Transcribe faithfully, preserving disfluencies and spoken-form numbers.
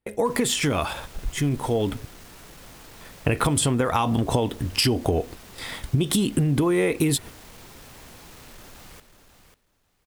Orchestra, a tune called, and it comes from their album called Joko. Mickey Ndoye is